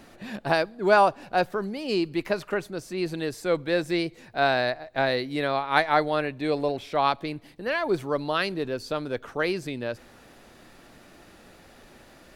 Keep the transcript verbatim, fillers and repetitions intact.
Uh, well, uh, for me, because Christmas season is so busy, uh, uh, you know, I, I want to do a little shopping. And then I was reminded of some of the craziness